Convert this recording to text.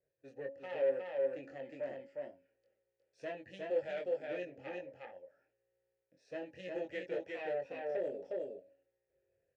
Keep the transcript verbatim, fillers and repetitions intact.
This is where power can come, can come from. Some people have wind power. Some people get their power from coal.